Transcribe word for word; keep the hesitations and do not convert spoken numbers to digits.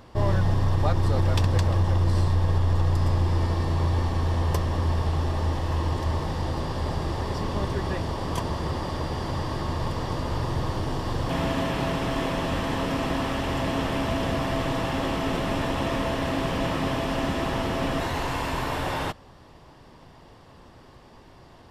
Lots of empty context. Is he going through things?